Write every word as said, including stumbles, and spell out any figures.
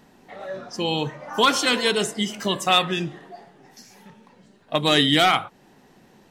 So, vorstellt ihr, dass ich Korzar bin? Aber ja.